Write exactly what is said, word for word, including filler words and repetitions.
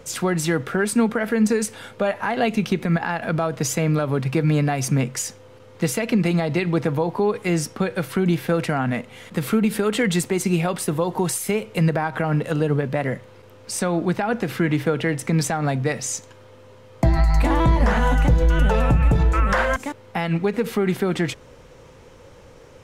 towards your personal preferences, but I like to keep them at about the same level to give me a nice mix. The second thing I did with the vocal is put a fruity filter on it. The fruity filter just basically helps the vocal sit in the background a little bit better. So without the fruity filter, it's gonna sound like this. And with the fruity filter,